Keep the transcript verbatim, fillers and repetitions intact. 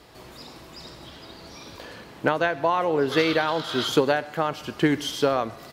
Now that bottle is eight ounces, so that constitutes um,